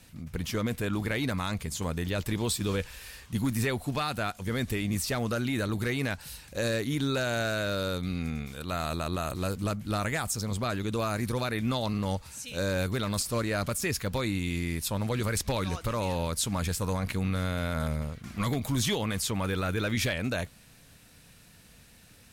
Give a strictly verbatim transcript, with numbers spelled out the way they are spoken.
principalmente dell'Ucraina, ma anche insomma degli altri posti dove, di cui ti sei occupata. Ovviamente iniziamo da lì, dall'Ucraina. Eh, il, la, la, la, la, la ragazza, se non sbaglio, che doveva ritrovare il nonno, sì. eh, quella è una storia pazzesca. Poi insomma non voglio fare spoiler, no, però insomma c'è stato anche un, una conclusione insomma della, della vicenda, ecco.